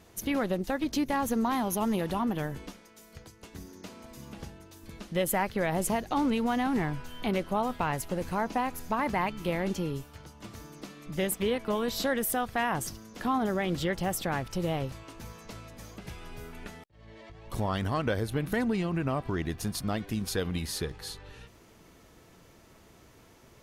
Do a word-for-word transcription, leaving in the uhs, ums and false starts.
It's fewer than thirty-two thousand miles on the odometer. This Acura has had only one owner, and it qualifies for the Carfax buyback guarantee. This vehicle is sure to sell fast. Call and arrange your test drive today. Klein Honda has been family owned and operated since nineteen seventy-six.